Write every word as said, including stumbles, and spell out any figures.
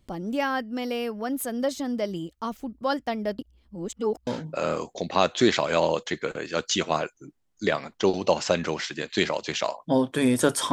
ಪಂದ್ಯ ಆದ್ಮೇಲೆ ಒಂದ್ ಸಂದರ್ಶನದಲ್ಲಿ ಆ ಫುಟ್ಬಾಲ್ ತಂಡದ呃，恐怕最少要这个要计划两周到三周时间，最少最少。哦，对，这长